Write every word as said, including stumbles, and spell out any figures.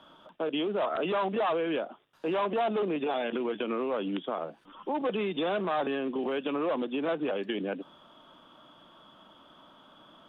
ဒီဥစ္စာအယောင်ပြပဲဗျအယောင်ပြလုပ်နေကြတယ်လို့ပဲကျွန်တော်တို့ကယူဆတယ်ဥပဒေကျမ်းမာရင်ကိုပဲကျွန်တော်တို့ကမကျေနပ်စရာတွေတွေ့နေတယ်